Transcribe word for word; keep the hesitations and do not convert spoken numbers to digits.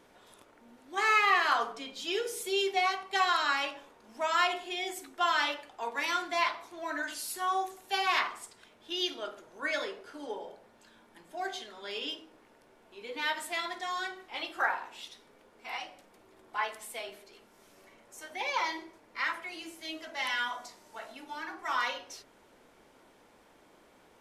Wow, did you see that guy ride his bike around that corner so fast? He looked really cool. Unfortunately, he didn't have his helmet on and he crashed. Okay? Bike safety. So then, after you think about what you want to write,